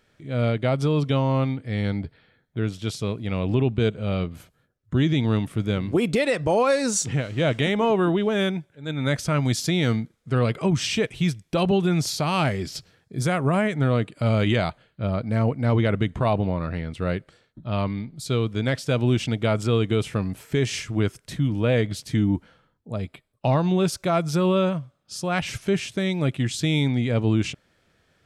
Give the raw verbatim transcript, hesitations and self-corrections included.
Uh, Godzilla's gone, and there's just a you know a little bit of breathing room for them. We did it, boys. Yeah, yeah. Game over. We win. And then the next time we see him, they're like, "Oh shit, he's doubled in size. Is that right?" And they're like, "Uh, yeah. Uh, now, now we got a big problem on our hands, right?" Um, so the next evolution of Godzilla goes from fish with two legs to like armless Godzilla slash fish thing. Like you're seeing the evolution.